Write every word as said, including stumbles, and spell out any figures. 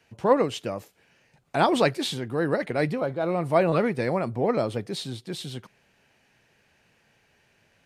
Proto stuff. And I was like, this is a great record. I do. I got it on vinyl and everything. I went and bought it. I was like, this is, this is a...